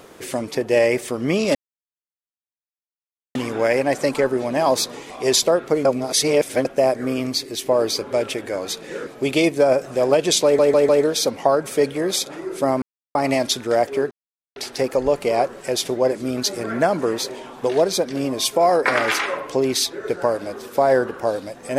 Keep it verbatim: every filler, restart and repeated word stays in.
from today, for me anyway, and I think everyone else, is start putting on see if and what that means as far as the budget goes. We gave the, the legislators some hard figures from the finance director to take a look at as to what it means in numbers, but what does it mean as far as police department, fire department, and